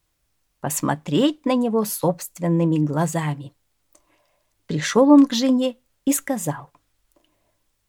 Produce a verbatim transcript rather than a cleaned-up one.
посмотреть на него собственными глазами. Пришел он к жене и сказал: